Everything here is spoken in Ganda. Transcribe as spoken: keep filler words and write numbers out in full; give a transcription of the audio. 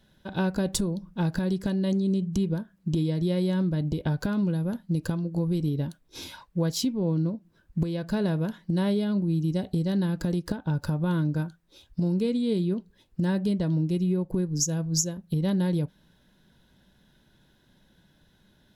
akato akaali kannannyini ddiba lye yali ayambadde akaamulaba ne kamugoberera. Wakibe ono bwe yakalaba n'ayanguyirira era n'akaleka akabanga. Mu ngeri eyo n'agenda mu ngeri y'okwebuzaabuza era n'alya